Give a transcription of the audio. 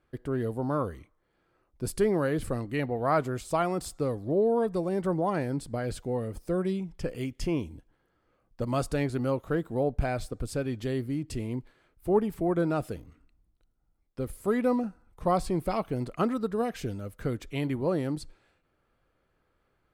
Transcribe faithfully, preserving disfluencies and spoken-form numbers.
victory over Murray. The Stingrays from Gamble Rogers silenced the Roar of the Landrum Lions by a score of thirty to eighteen. The Mustangs of Mill Creek rolled past the Pacetti J V team forty-four to nothing. The Freedom Crossing Falcons, under the direction of Coach Andy Williams,